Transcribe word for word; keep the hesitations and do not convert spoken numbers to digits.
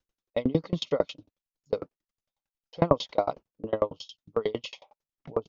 A new construction, the Penobscot Narrows Bridge, was